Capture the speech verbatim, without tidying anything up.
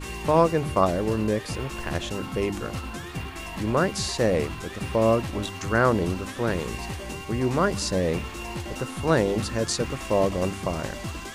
Fog and fire were mixed in a passionate vapor. You might say that the fog was drowning the flames, or you might say that the flames had set the fog on fire.